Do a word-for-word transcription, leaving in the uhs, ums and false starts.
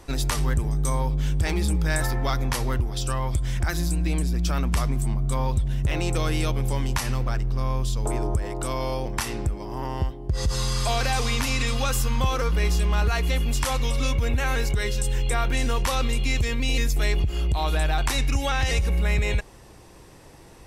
Stuck, where do I go? Pay me some past to walking, but where do I stroll? I see some demons, they tryna block me from my goal. Any door he open for me, can't nobody close. So either way it go, I'm in the home. All that we needed was some motivation. My life came from struggles, look, but now it's gracious. God been above me, giving me his favor. All that I've been through, I ain't complaining.